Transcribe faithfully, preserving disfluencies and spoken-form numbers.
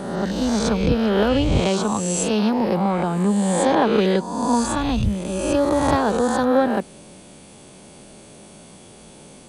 Chống viêm lớp ý, để cho mọi người xem nhé. Một cái màu đỏ nhung rất là quyền lực. Màu son này thì siêu ra và tôn tăng luôn. Và